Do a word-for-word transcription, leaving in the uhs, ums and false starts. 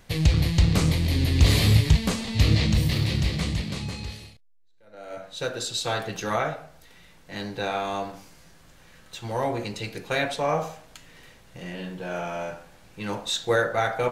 Set this aside to dry, and um, tomorrow we can take the clamps off and uh, you know, square it back up.